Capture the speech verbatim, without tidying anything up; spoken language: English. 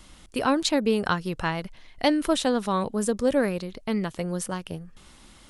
The armchair being occupied, M. Fauchelevent was obliterated and nothing was lacking.